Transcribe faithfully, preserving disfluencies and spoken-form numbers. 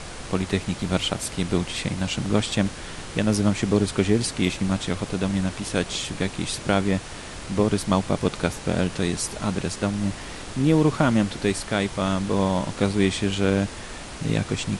Politechniki Warszawskiej był dzisiaj naszym gościem. Ja nazywam się Borys Kozielski. Jeśli macie ochotę do mnie napisać w jakiejś sprawie, borys małpa podcast kropka p l to jest adres do mnie. Nie uruchamiam tutaj Skype'a, bo okazuje się, że jakoś nikt